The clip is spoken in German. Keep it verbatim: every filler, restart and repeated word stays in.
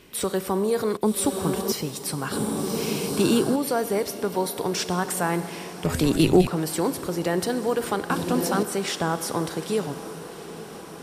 zu reformieren und zukunftsfähig zu machen. Die E U soll selbstbewusst und stark sein, doch die E U-Kommissionspräsidentin wurde von achtundzwanzig Staats- und Regierungen